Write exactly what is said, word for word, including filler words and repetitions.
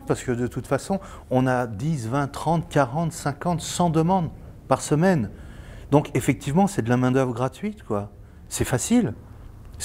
Parce que de toute façon, on a dix, vingt, trente, quarante, cinquante, cent demandes par semaine. Donc effectivement, c'est de la main-d'œuvre gratuite, quoi. C'est facile.